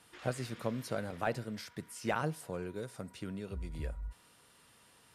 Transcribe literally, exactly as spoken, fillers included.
Herzlich willkommen zu einer weiteren Spezialfolge von Pioniere wie wir.